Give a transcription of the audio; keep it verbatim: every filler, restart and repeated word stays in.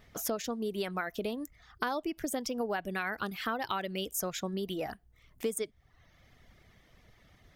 Social media marketing, I'll be presenting a webinar on how to automate social media. Visit